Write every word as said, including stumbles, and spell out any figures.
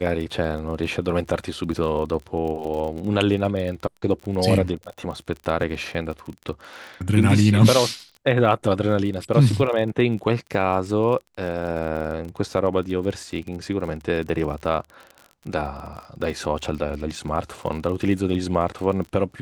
magari cioè, non riesci a addormentarti subito dopo un allenamento, anche dopo un'ora sì. devi un attimo aspettare che scenda tutto. Adrenalina. Sì, però, esatto, l'adrenalina, però sicuramente in quel caso eh, questa roba di overseeking sicuramente è derivata da, dai social, da, dagli smartphone, dall'utilizzo degli smartphone, però più